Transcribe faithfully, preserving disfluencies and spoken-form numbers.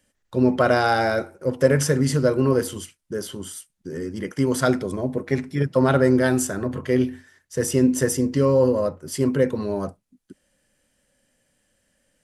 como para obtener servicio de alguno de sus, de sus eh, directivos altos, ¿no? Porque él quiere tomar venganza, ¿no? Porque él se, sien- se sintió siempre como